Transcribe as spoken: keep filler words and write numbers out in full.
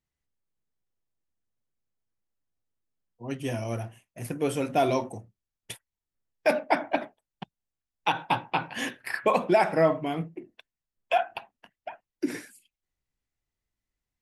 Oye, ahora, ese profesor está loco. Con la Rockman.